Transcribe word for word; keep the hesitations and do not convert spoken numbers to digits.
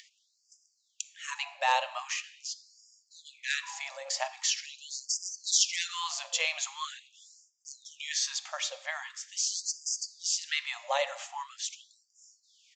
having bad emotions, bad feelings, having struggles. The struggles of James one produces perseverance. This, this is maybe a lighter form of struggle.